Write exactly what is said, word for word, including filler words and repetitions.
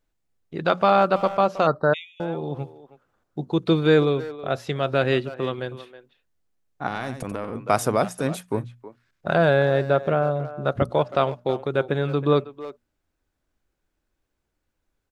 E dá pra, dá pra passar até o, o cotovelo acima da rede, pelo menos. Ah, então dá- passa bastante, pô. É, aí dá pra, dá pra cortar um pouco, dependendo do bloco.